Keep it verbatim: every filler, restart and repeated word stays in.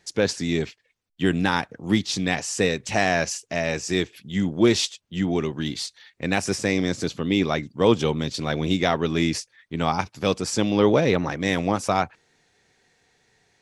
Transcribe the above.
especially if you're not reaching that said task as if you wished you would have reached. And that's the same instance for me, like Rojo mentioned, like when he got released, you know, I felt a similar way. I'm like, man, once I